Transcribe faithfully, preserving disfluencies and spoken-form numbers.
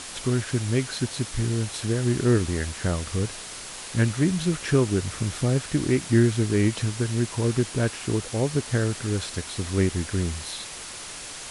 Distortion makes its appearance very early in childhood, and dreams of children from five to eight years of age have been recorded that showed all the characteristics of later dreams.